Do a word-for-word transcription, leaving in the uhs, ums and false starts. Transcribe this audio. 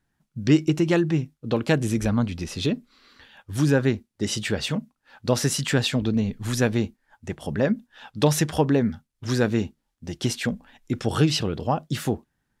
B est égal B. Dans le cadre des examens du D C G, vous avez des situations. Dans ces situations données, vous avez des problèmes. Dans ces problèmes, vous avez des questions. Et pour réussir le droit, il faut